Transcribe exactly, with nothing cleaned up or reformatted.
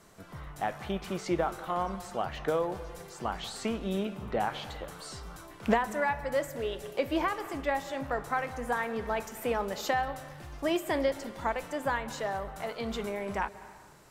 at ptc.com slash go slash ce dash tips. That's a wrap for this week. If you have a suggestion for a product design you'd like to see on the show, please send it to product design show at engineering dot com.